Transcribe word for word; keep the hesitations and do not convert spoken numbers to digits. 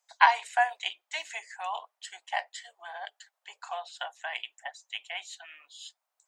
I found it difficult to get to work because of the investigations.